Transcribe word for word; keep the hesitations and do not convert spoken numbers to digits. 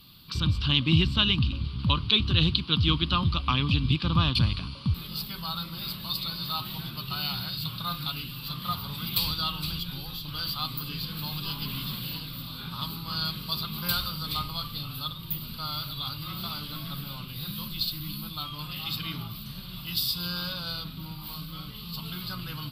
संस्थाएं भी हिस्सा लेंगी और कई तरह की प्रतियोगिताओं का आयोजन भी करवाया जाएगा। इसके बारे में स्पष्ट है, जैसा आपको भी बताया है, सत्रह तारीख सत्रह फरवरी दो हजार उन्नीस को सुबह सात बजे से नौ बजे के बीच में हम बस अड्डे लाडवा के अंदर एक राहगिरी का आयोजन करने वाले हैं, जो इस सीरीज में लाडवा में तीसरी होगी। इस सब डिवीजन लेवल